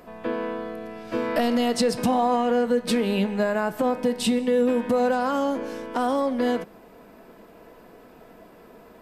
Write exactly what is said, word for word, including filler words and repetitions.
And they're just part of the dream that I thought that you knew, but I'll, I'll never